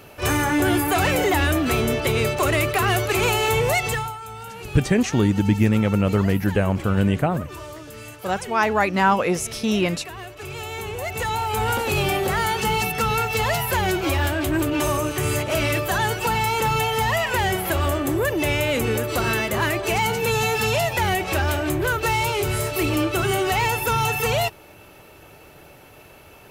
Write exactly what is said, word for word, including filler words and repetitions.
Potentially the beginning of another major downturn in the economy. Well, that's why right now is key in